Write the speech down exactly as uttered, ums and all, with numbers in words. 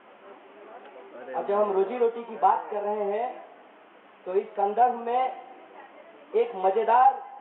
और जब हम रोजी रोटी की बात कर रहे हैं तो इस संदर्भ में एक मजेदार